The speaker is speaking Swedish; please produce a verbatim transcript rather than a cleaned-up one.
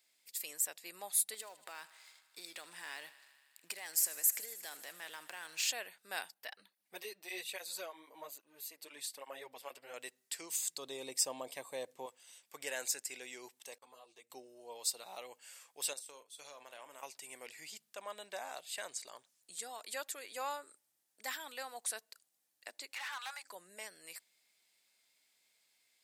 finns att vi måste jobba i de här gränsöverskridande mellan branscher möten. Men det, det känns ju så om man sitter och lyssnar och man jobbar som entreprenör, det är tufft och det är liksom, man kanske är på, på gränsen till att ge upp, det kommer aldrig gå och sådär. Och, och sen så, så hör man det, ja men allting är möjligt. Hur hittar man den där känslan? Ja, jag tror, ja, det handlar om också att, jag tycker det handlar mycket om människor.